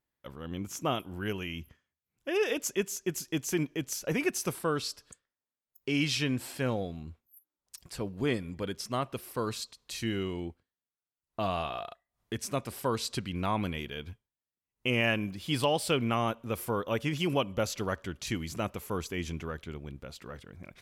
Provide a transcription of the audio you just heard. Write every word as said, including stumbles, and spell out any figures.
I mean, it's not really. It's it's it's it's in it's. I think it's the first Asian film to win, but it's not the first to. Uh, it's not the first to be nominated, and he's also not the first. Like he won Best Director too. He's not the first Asian director to win Best Director.